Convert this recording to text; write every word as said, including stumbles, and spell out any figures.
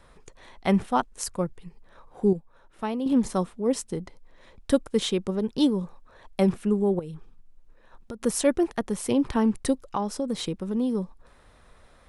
and fought the scorpion, who, finding himself worsted, took the shape of an eagle and flew away. But the serpent at the same time took also the shape of an eagle.